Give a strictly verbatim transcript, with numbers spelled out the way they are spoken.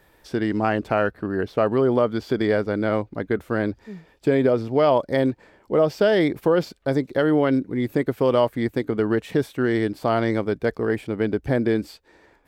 city my entire career. So I really love this city, as I know my good friend mm. Jenny does as well. And what I'll say, first, I think everyone, when you think of Philadelphia, you think of the rich history and signing of the Declaration of Independence.